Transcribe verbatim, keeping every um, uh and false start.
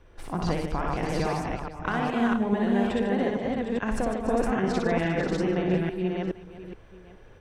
on today's podcast, y'all. I am woman enough to admit it. I saw a quote on Instagram that really made me